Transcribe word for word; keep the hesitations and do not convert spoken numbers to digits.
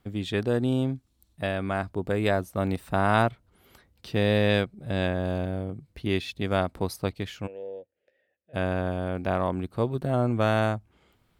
ویژه داریم، محبوبه یزدانی فر که پی اچ دی و پستاکشون رو در آمریکا بودن و